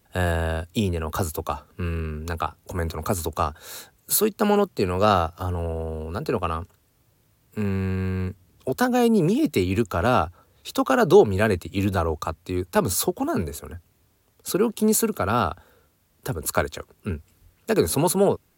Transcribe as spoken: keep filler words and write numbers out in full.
えー、いいねの数とか、うん、なんかコメントの数とか、そういったものっていうのが、あのー、なんていうのかな、うーん、お互いに見えているから、人からどう見られているだろうかっていう、多分そこなんですよね。それを気にするから多分疲れちゃう。うん。だけどそもそも